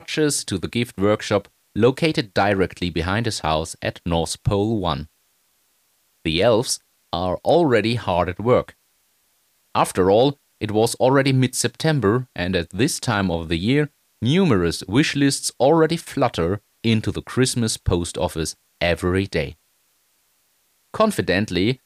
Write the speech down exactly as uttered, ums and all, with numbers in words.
touches to the gift workshop located directly behind his house at North Pole one. The elves are already hard at work. After all, it was already mid-September, and at this time of the year, numerous wish lists already flutter into the Christmas post office every day. Confidently,